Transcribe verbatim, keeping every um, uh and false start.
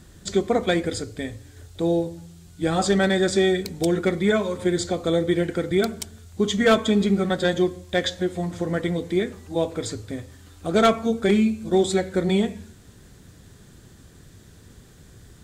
इसके ऊपर अप्लाई कर सकते हैं। तो यहाँ से मैंने जैसे बोल्ड कर दिया और फिर इसका कलर भी रेड कर दिया। कुछ भी आप चेंजिंग करना चाहें, जो टेक्स्ट पे फॉन्ट फॉर्मेटिंग होती है वो आप कर सकते हैं। अगर आपको कई रो सेलेक्ट करनी है